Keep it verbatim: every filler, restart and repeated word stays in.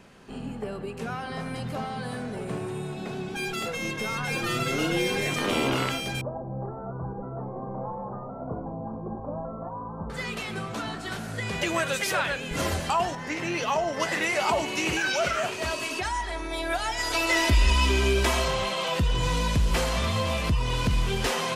They'll be calling me, calling me. They'll be calling me. He went to shot. Oh, D D. Oh, what it is? Oh, D D. What it is? They'll be calling me royalty.